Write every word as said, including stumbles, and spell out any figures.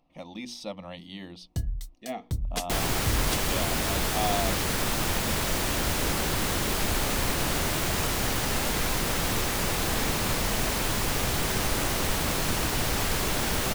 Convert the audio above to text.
at least seven or eight years. Yeah. Uh, yeah. Uh,